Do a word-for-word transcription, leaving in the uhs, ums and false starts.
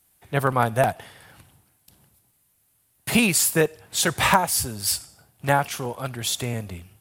Never mind that. Peace that surpasses natural understanding.